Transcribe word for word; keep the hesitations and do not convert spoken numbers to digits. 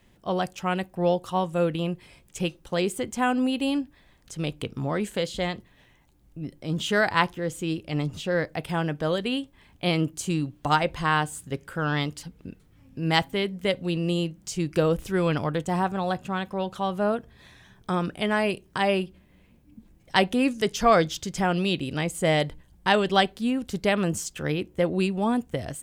electronic roll call voting take place at town meeting to make it more efficient, ensure accuracy, and ensure accountability, and to bypass the current method that we need to go through in order to have an electronic roll call vote. Um, and I, I, I gave the charge to town meeting. I said, I would like you to demonstrate that we want this.